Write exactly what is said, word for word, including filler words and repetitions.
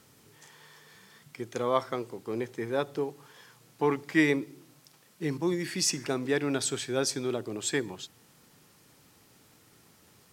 que trabajan con, con este dato, porque es muy difícil cambiar una sociedad si no la conocemos.